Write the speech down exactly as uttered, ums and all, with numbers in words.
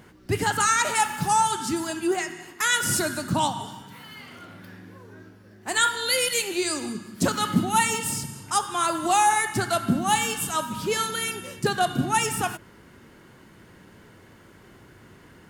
Because I have called you and you have answered the call. And I'm leading you to the place of my word, to the place of healing, to the place of